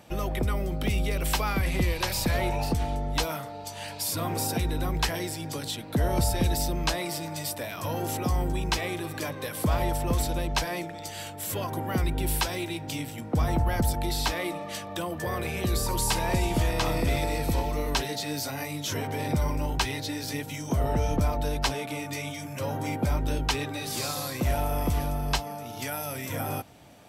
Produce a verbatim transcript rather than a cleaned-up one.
Logan on B, yeah, the fire here, that's Hades, yeah. Some say that I'm crazy, but your girl said it's amazing. It's that old flow and we native, got that fire flow so they pay me. Fuck around and get faded, give you white raps or get shady. Don't wanna hear it, so save it. I'm in it for the riches, I ain't tripping on no bitches. If you heard about the clicking, then you know we bout the business. Yeah, yeah, yeah, yeah.